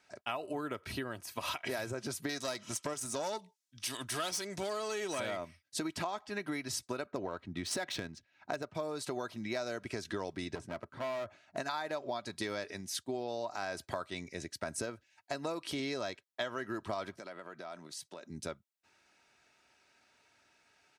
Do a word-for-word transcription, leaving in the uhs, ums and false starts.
outward appearance vibe. Yeah, does that just mean like this person's old? D- dressing poorly? Like yeah. So we talked and agreed to split up the work and do sections, as opposed to working together because girl B doesn't have a car and I don't want to do it in school as parking is expensive. And low key, like every group project that I've ever done, we've split into